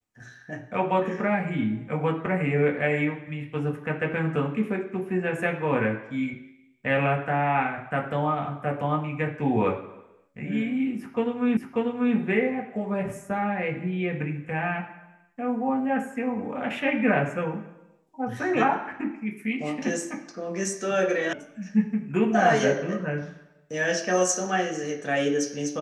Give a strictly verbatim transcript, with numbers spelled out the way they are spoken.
Eu boto pra rir, eu boto pra rir. Eu- aí eu- minha esposa fica até perguntando, o que foi que tu fizesse agora? Que ela tá, tá tão, a- tá tão amiga tua. Hum. E isso, quando me vê é conversar, é rir, é brincar. Eu vou olhar assim, eu achei graça. Eu, ah, sei lá, que fiz. Conquis- Conquistou a criança. Do Ah, nada, do eu, nada. eu acho que elas são mais retraídas, principalmente.